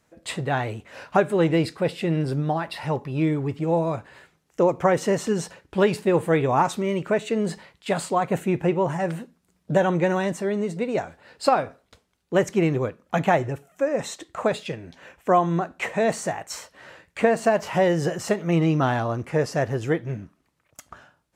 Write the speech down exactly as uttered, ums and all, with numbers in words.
today. Hopefully these questions might help you with your thought processes. Please feel free to ask me any questions, just like a few people have that I'm going to answer in this video. So let's get into it. Okay, the first question from Kursat. Kursat has sent me an email, and Kursat has written,